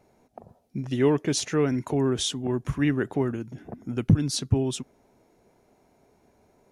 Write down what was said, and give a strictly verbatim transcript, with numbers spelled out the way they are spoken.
The orchestra and chorus were pre-recorded; the principals